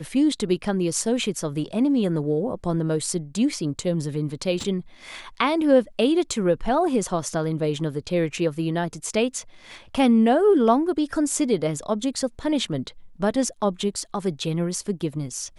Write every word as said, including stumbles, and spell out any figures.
refused to become the associates of the enemy in the war upon the most seducing terms of invitation, and who have aided to repel his hostile invasion of the territory of the United States, can no longer be considered as objects of punishment, but as objects of a generous forgiveness.